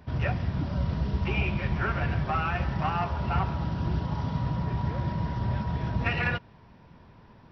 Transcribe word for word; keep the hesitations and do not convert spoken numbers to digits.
Yep. Being driven by Bob Thompson.